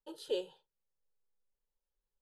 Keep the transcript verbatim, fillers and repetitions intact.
Gente,